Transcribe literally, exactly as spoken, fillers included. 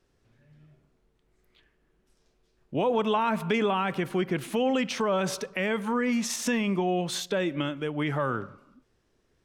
What would life be like if we could fully trust every single statement that we heard?